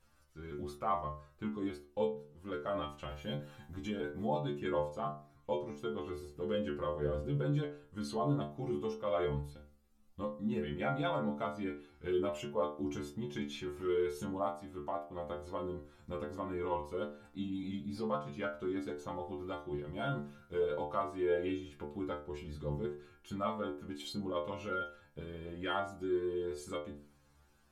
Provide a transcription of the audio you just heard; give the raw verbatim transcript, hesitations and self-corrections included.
ustawa, tylko jest odwlekana w czasie, gdzie młody kierowca, oprócz tego, że zdobędzie prawo jazdy, będzie wysłany na kurs doszkalający. No nie wiem, ja miałem okazję y, na przykład uczestniczyć w symulacji wypadku na tak zwanym, na tak zwanej rolce i, i, i zobaczyć, jak to jest, jak samochód dachuje. Miałem y, okazję jeździć po płytach poślizgowych, czy nawet być w symulatorze y, jazdy z zapi-